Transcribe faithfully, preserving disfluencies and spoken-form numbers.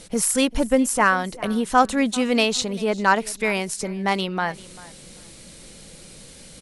His sleep had been sound, and he felt a rejuvenation he had not experienced in many months.